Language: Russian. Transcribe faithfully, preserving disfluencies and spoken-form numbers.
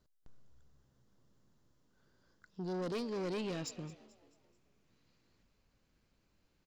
Говори, говори ясно.